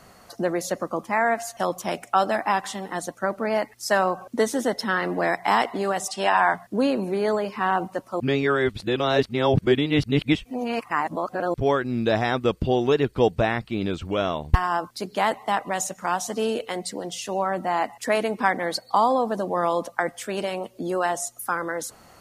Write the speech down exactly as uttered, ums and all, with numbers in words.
the reciprocal tariffs. He'll take other action as appropriate. So this is a time where at U S T R, we really have the po- important to have the political backing as well. Uh, to get that reciprocity and to ensure that trading partners all over the world are treating U S farmers